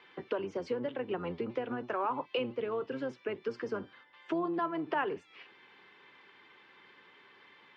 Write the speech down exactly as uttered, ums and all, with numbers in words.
actualización del reglamento interno de trabajo, entre otros aspectos que son fundamentales